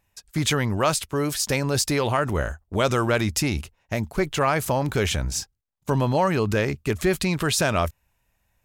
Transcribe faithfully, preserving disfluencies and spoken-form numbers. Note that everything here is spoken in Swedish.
Featuring rust-proof stainless steel hardware, weather-ready teak, and quick-dry foam cushions. For Memorial Day, get fifteen percent off